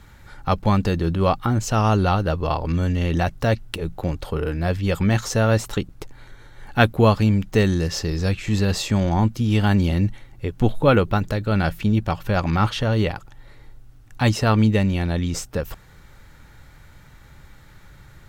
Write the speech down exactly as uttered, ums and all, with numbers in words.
a pointé du doigt Ansar Allah d'avoir mené l'attaque contre le navire Mercer Street. À quoi riment-elles ces accusations anti-iraniennes et pourquoi le Pentagone a fini par faire marche arrière? Aïssar Midani, analyste.